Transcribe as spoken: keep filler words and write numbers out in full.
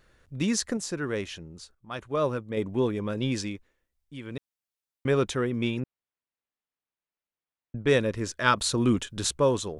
These considerations might well have made William uneasy, even if military means had been at his absolute disposal.